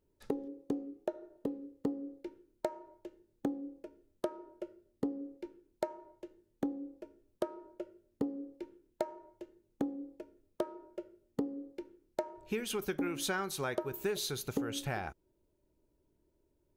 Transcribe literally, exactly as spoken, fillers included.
Here's what the groove sounds like with this as the first half.